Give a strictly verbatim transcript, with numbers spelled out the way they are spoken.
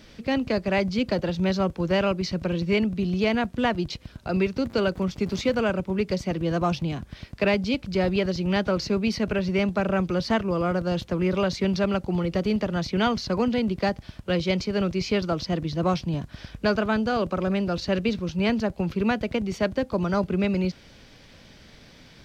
que Karadzic ha transmès el poder al vicepresident Biljana Plavic en virtut de la Constitució de la República Sèrbia de Bòsnia. Karadzic ja havia designat el seu vicepresident per reemplaçar-lo a l'hora d'establir relacions amb la comunitat internacional, segons ha indicat l'agència de notícies dels serbis de Bòsnia. D'altra banda, el Parlament dels serbis bosnians ha confirmat aquest dissabte com a nou primer ministre